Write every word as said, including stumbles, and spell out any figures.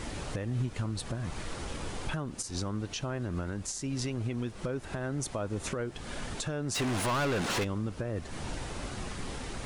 Then he comes back, pounces on the Chinaman and, seizing him with both hands by the throat, turns him violently on the bed.